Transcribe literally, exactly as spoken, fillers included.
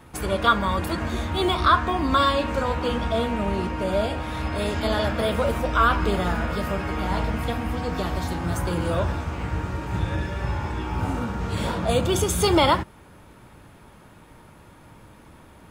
Στηριακά μου outfit είναι από Myprotein εννοείται. Ε, καλά λατρεύω, έχω άπειρα διαφορετικά και μου φτιάχνουν πολύ διάταση στο γυμναστήριο. Ε, επίσης σήμερα